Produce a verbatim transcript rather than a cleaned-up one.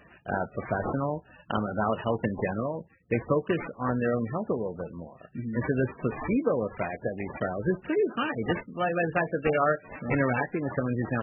uh, professional um, about health in general, they focus on their own health a little bit more. Mm-hmm. And so this placebo effect of these trials is pretty high, just by, by the fact that they are interacting with someone who's now